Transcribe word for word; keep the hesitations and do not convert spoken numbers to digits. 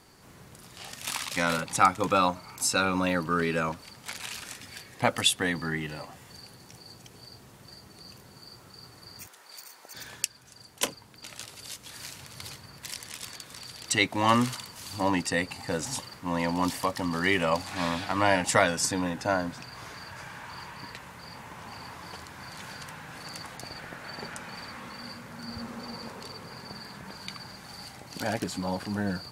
Got a Taco Bell seven layer burrito, pepper spray burrito. Take one, only take, because I only have one fucking burrito. Uh, I'm not gonna try this too many times. Yeah, I can smell it from here.